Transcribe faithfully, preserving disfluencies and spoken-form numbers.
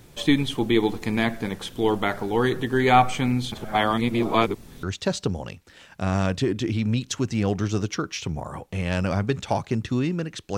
Students will be able to connect and explore baccalaureate degree options. There's testimony. Uh, to, to, he meets with the elders of the church tomorrow, and I've been talking to him and explaining